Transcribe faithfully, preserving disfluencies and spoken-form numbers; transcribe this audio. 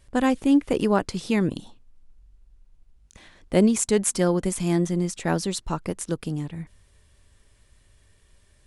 but I think that you ought to hear me." Then he stood still with his hands in his trousers pockets, looking at her.